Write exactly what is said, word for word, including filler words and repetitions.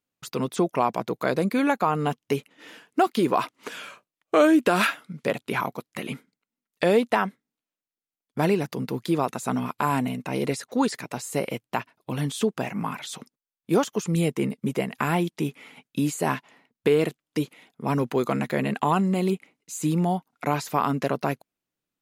suklaapatukka, joten kyllä kannatti. No kiva. Öitä, Pertti haukotteli. Öitä. Välillä tuntuu kivalta sanoa ääneen tai edes kuiskata se, että olen supermarsu. Joskus mietin, miten äiti, isä, Pertti, vanupuikon näköinen Anneli, Simo, Rasva Antero tai